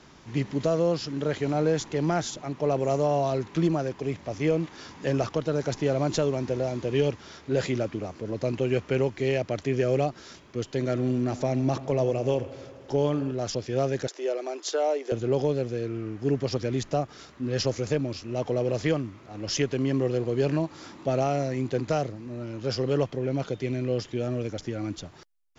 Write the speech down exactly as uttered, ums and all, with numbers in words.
Diputados regionales que más han colaborado al clima de crispación en las Cortes de Castilla-La Mancha durante la anterior legislatura. Por lo tanto, yo espero que a partir de ahora pues tengan un afán más colaborador con la sociedad de Castilla-La Mancha y desde luego desde el Grupo Socialista les ofrecemos la colaboración a los siete miembros del Gobierno para intentar resolver los problemas que tienen los ciudadanos de Castilla-La Mancha.